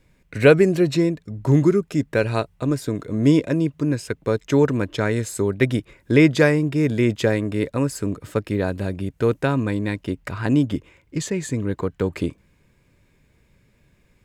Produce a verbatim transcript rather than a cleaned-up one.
ꯔꯕꯤꯟꯗ꯭ꯔ ꯖꯩꯟ, ꯘꯨꯡꯒꯔꯨ ꯀꯤ ꯇꯔꯍꯥ ꯑꯃꯁꯨꯡ ꯃꯤ ꯑꯅꯤ ꯄꯨꯟꯅ ꯁꯛꯄ ꯆꯣꯔ ꯃꯆꯥꯌꯦ ꯁꯣꯔꯗꯒꯤ ꯂꯦ ꯖꯥꯌꯦꯡꯒꯦ ꯂꯦ ꯖꯥꯌꯦꯡꯒꯦ ꯑꯃꯁꯨꯡ ꯐꯀꯤꯔꯥꯗꯥꯒꯤ ꯇꯣꯇꯥ ꯃꯩꯅꯥ ꯀꯤ ꯀꯍꯥꯅꯤꯒꯤ ꯏꯁꯩꯁꯤꯡ ꯔꯦꯀꯣꯔꯗ ꯇꯧꯈꯤ꯫